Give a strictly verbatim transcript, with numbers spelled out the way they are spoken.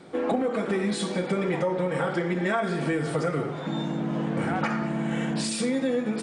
Como eu cantei isso tentando imitar o Tony Haddon milhares de vezes, fazendo...